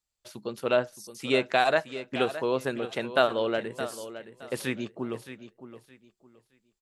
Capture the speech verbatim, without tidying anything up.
su consola sigue cara y los juegos en ochenta dólares. Es, es ridículo.